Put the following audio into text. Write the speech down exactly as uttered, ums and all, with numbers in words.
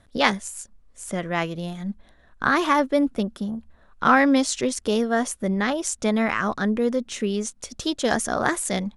"Yes," said Raggedy Ann, "I have been thinking. Our mistress gave us the nice dinner out under the trees to teach us a lesson.